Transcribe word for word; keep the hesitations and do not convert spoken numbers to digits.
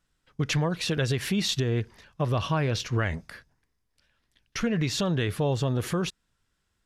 which marks it as a feast day of the highest rank. Trinity Sunday falls on the first